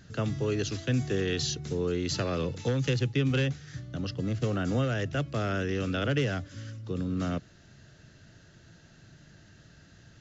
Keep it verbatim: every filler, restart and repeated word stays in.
Campo y de sus gentes. Hoy sábado once de septiembre damos comienzo a una nueva etapa de Onda Agraria con una